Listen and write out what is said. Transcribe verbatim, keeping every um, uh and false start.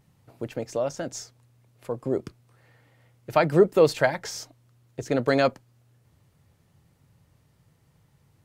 which makes a lot of sense for group. If I group those tracks, it's going to bring up